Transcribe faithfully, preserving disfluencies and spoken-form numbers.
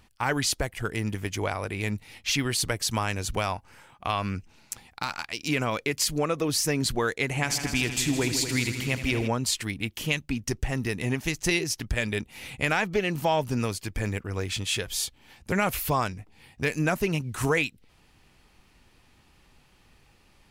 I respect her individuality, and she respects mine as well. Um, I, you know, it's one of those things where it has to be a two-way street. It can't be a one street. It can't be dependent. And if it is dependent, and I've been involved in those dependent relationships, they're not fun. They're nothing great